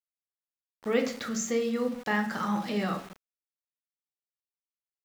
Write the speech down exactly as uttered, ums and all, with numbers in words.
Great to see you back on air.